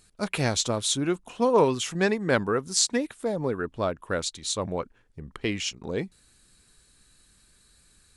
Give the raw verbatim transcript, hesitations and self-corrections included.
"A cast-off suit of clothes from any member of the snake family," replied Cresty somewhat impatiently.